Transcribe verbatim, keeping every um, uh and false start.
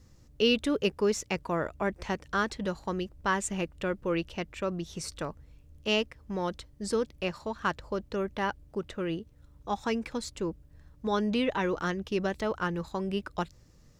এইটো একৈছ একৰ অৰ্থাৎ আঠ দশমিক পাঁচ হেক্টৰ পৰিক্ষেত্ৰ বিশিষ্ট এক মঠ য'ত এশ সাতসত্তৰটা কুঠৰী, অসংখ্য স্তূপ, মন্দিৰ আৰু আন কেইবাটাও আনুষঙ্গিক অট্টালিকা আছে।